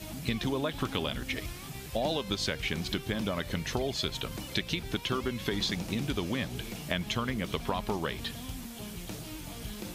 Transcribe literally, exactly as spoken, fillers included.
into electrical energy. All of the sections depend on a control system to keep the turbine facing into the wind and turning at the proper rate.